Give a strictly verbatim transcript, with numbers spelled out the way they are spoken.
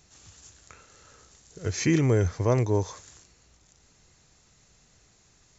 фильмы ван гог